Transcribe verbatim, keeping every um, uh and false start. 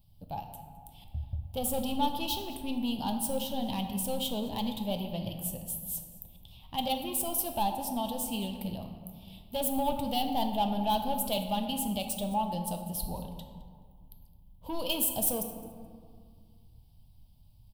the path. There's a demarcation between being unsocial and antisocial, and it very well exists. And every sociopath is not a serial killer. There's more to them than Raman Raghav's, Ted Bundy's and Dexter Morgans of this world. Who is a soci-